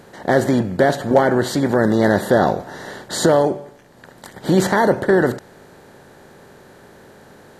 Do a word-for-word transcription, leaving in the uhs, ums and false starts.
as the best wide receiver in the N F L. So he's had a period of